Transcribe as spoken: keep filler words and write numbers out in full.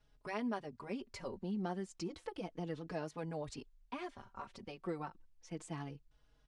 "Grandmother Great told me mothers did forget their little girls were naughty ever after they grew up," said Sally.